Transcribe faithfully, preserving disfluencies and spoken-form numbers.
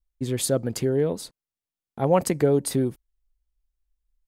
These are submaterials. I want to go to